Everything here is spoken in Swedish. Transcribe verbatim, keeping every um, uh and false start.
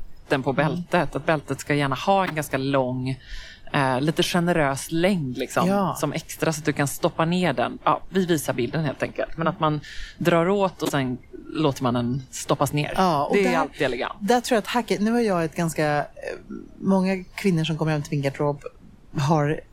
på bältet. Att bältet ska gärna ha en ganska lång, eh, lite generös längd liksom, ja. som extra så att du kan stoppa ner den. Ja, vi visar bilden helt enkelt. Men att man drar åt och sen låter man den stoppas ner. Ja, och det där, är alltid elegant. Där tror jag att hacket, nu har jag ett ganska, många kvinnor som kommer hem till min garderob har